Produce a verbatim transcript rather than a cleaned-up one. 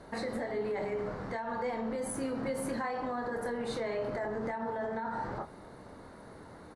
झालेली आहेत. त्यामध्ये M P S C U P S C हा एक महत्त्वाचा विषय आहे की त्या त्या मुलांना